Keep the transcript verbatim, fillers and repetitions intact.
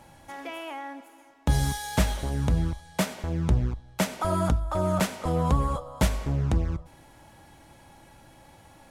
Dance. Oh, oh, oh.